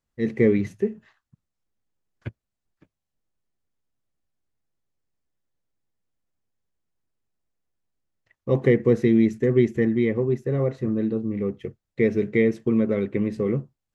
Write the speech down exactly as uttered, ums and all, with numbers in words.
¿El que viste? Ok, pues si viste, viste el viejo, viste la versión del dos mil ocho, que es el que es Full Metal Alchemist solo.